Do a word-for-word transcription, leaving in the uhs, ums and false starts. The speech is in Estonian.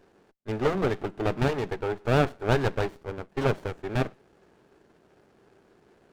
ning loomulikult tuleb mainida ka ühte ajast väljapaistvamat filosoofi Mark